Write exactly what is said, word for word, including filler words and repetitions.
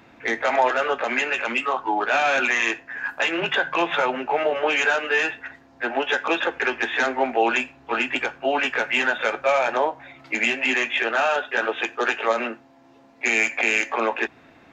Estamos hablando también de caminos rurales, hay muchas cosas, un combo muy grande de muchas cosas, pero que sean con políticas públicas bien acertadas, ¿no? Y bien direccionadas hacia los sectores que van, que, que con los que